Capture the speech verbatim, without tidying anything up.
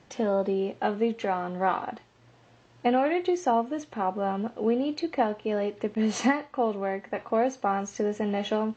utility of the drawn rod. In order to solve this problem, we need to calculate the percent cold work that corresponds to this initial